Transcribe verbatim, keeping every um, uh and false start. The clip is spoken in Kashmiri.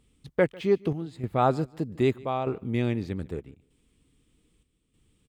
پٮ۪ٹھ چھِ تُہنٛز حفاظت تہٕ دیکھ بھال میٲنۍ ذمہٕ دٲری۔